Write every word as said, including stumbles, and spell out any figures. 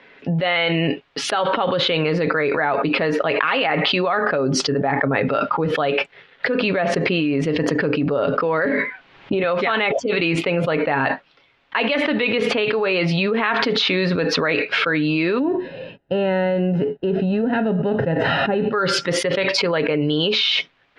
then self-publishing is a great route, because like I add Q R codes to the back of my book with like cookie recipes if it's a cookie book, or, you know, fun yeah. activities, things like that. I guess the biggest takeaway is you have to choose what's right for you. And if you have a book that's hyper specific to like a niche,